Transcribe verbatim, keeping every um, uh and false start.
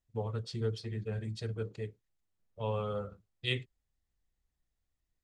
बहुत अच्छी web series है रीचर करके। और एक